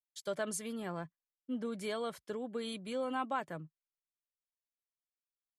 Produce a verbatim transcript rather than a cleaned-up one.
Что там звенело? Дудела в трубы и била набатом.